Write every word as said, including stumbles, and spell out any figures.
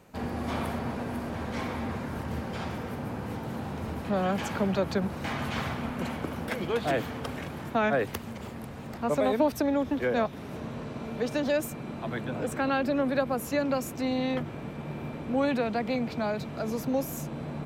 Ja, jetzt kommt der Tim. Hi. Hi. Hi. Hast du noch fünfzehn Minuten? Ja. ja. Wichtig ist, es kann halt hin und wieder passieren, dass die Mulde dagegen knallt. Also es muss